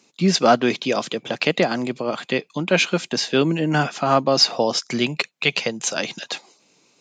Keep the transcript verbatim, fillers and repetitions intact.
Dies war durch die auf der Plakette angebrachte Unterschrift des Firmeninhabers Horst Link gekennzeichnet.